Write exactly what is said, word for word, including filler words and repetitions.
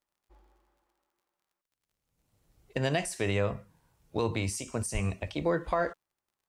In the next video, we'll be sequencing a keyboard part